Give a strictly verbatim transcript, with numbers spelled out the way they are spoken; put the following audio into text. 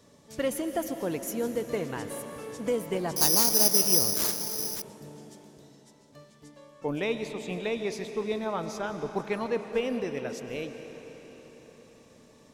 presenta su colección de temas desde la palabra de Dios. Con leyes o sin leyes esto viene avanzando, porque no depende de las leyes.